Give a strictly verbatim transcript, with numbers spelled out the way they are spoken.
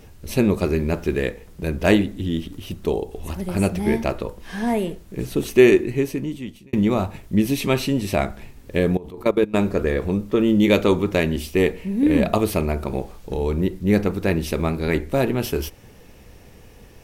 千の風になってで大ヒットを放ってくれたと。そ,、ねはい、そして平成にじゅういちねんには水島新司さん、えー、もうドカベンなんかで本当に新潟を舞台にして、うんえー、アブさんなんかもに新潟を舞台にした漫画がいっぱいありましたです。